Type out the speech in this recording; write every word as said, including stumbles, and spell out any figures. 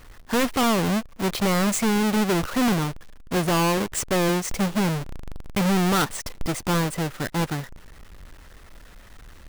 Her folly, which now seemed even criminal, was all exposed to him, and he must despise her forever.